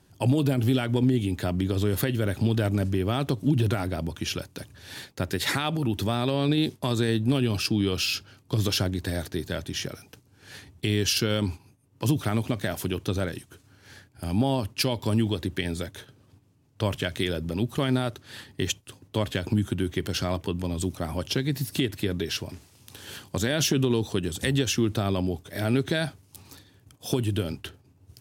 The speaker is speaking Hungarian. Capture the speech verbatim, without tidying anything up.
A modern világban még inkább igaz, hogy a fegyverek modernebbé váltak, úgy drágábbak is lettek. Tehát egy háborút vállalni az egy nagyon súlyos gazdasági tehertételt is jelent. És az ukránoknak elfogyott az erejük. Ma csak a nyugati pénzek tartják életben Ukrajnát, és tartják működőképes állapotban az ukrán hadsereget. Itt két kérdés van. Az első dolog, hogy az Egyesült Államok elnöke hogy dönt.